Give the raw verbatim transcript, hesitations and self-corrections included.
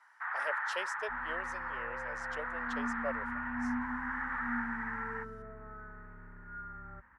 I have chased it years and years as children chase butterflies.